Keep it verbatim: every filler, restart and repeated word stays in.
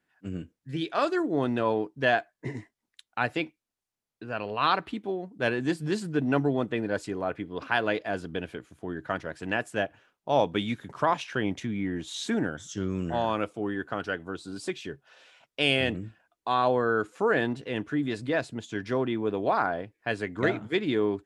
Mhm. The other one, though, that I think that a lot of people that this this is the number one thing that I see a lot of people highlight as a benefit for four-year contracts, and that's that, oh, but you can cross-train two years sooner, sooner. on a four-year contract versus a six-year. And mm-hmm. our friend and previous guest, Mister Jody with a Y, has a great yeah. video